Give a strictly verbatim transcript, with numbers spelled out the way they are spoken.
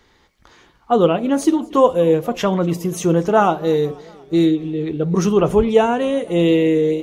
Allora, innanzitutto eh, facciamo una distinzione tra eh, eh, la bruciatura fogliare e